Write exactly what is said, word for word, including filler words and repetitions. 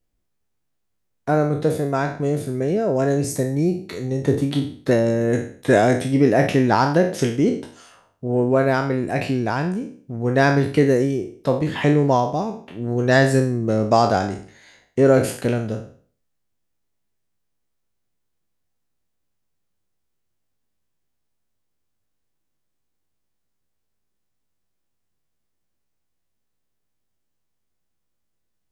انا متفق معاك مية في المية، وانا مستنيك ان انت تيجي ت... ت... تجيب الاكل اللي عندك في البيت، و- وانا اعمل الاكل اللي عندي، ونعمل كده ايه طبيخ حلو مع بعض، ونعزم بعض عليه. ايه رأيك في الكلام ده؟